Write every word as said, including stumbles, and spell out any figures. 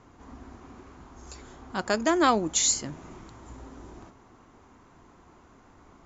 а когда научишься